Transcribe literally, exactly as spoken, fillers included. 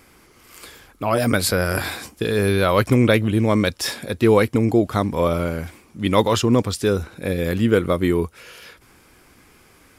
Nå, jamen altså, der er jo ikke nogen, der ikke vil indrømme, at, at det var ikke nogen god kamp, og øh, vi er nok også underpræsteret. Øh, alligevel var vi jo